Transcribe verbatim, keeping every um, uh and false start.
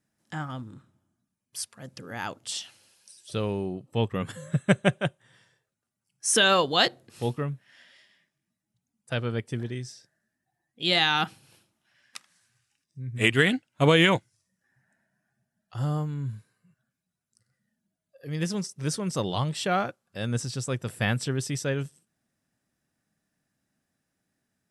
um, spread throughout. So, fulcrum. So, what? Fulcrum? Type of activities? Yeah. Mm-hmm. Adrian, how about you? Um, I mean, this one's this one's a long shot, and this is just like the fan servicey side of